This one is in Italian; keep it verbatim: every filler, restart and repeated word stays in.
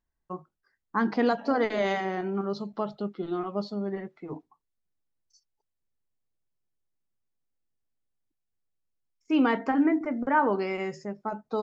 Anche l'attore non lo sopporto più, non lo posso vedere più. Sì, ma è talmente bravo che si è fatto